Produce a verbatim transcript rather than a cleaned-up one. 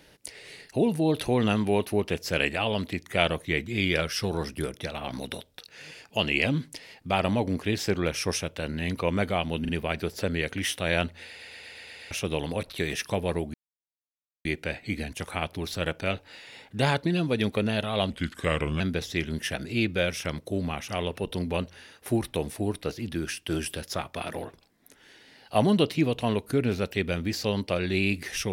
Hol volt, hol nem volt, volt egyszer egy államtitkár, aki egy éjjel Soros Györggyel álmodott. Van ilyen, bár a magunk részéről ezt sose tennénk, a megálmodni vágyott személyek listáján a társadalom atya és kavarógépe igencsak hátul szerepel, de hát mi nem vagyunk a NER államtitkára, nem beszélünk sem éber, sem kómás állapotunkban, furton furt az idős tőzsde cápáról. A mondott hivatalnok környezetében viszont a lég